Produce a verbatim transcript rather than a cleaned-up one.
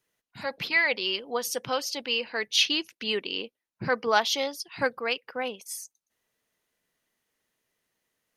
Her purity was supposed to be her chief beauty, her blushes her great grace.